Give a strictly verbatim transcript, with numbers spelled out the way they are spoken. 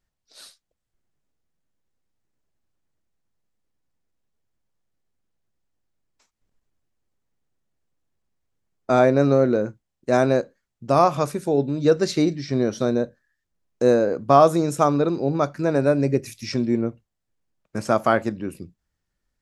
Aynen öyle. Yani daha hafif olduğunu ya da şeyi düşünüyorsun hani e, bazı insanların onun hakkında neden negatif düşündüğünü mesela fark ediyorsun.